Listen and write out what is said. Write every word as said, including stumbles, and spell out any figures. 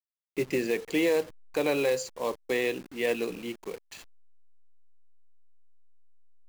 It is a clear, colorless or pale yellow liquid.